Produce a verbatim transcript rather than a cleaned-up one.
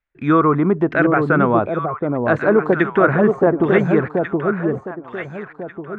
يورو لمدة أربع سنوات. أسألك دكتور، هل ستغير